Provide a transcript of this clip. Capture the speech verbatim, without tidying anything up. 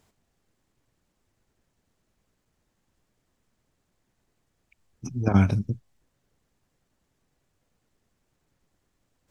La verdad.